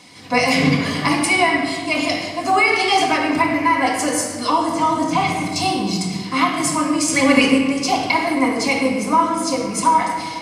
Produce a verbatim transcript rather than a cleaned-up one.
But I do, um, yeah, yeah. The weird thing is about being pregnant now, like, so it's, all, the, all the tests have changed. I had this one recently where they, they, they check everything now. They check baby's lungs, check baby's heart.